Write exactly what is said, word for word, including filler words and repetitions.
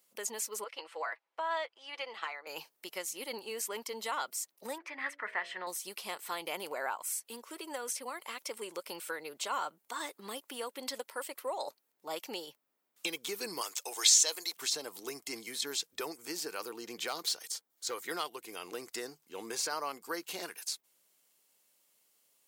business was looking for. But you didn't hire me because you didn't use LinkedIn Jobs. LinkedIn has professionals you can't find anywhere else, including those who aren't actively looking for a new job, but might be open to the perfect role, like me. In a given month, over seventy percent of LinkedIn users don't visit other leading job sites. So if you're not looking on LinkedIn, you'll miss out on great candidates.